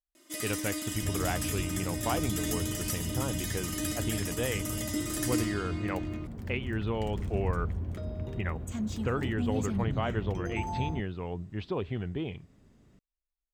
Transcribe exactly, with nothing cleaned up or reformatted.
it affects the people that are actually, you know, fighting the wars at the same time, because at the end of the day, whether you're, you know, eight years old or, you know, thirty years old or twenty-five years old or eighteen years old, you're still a human being.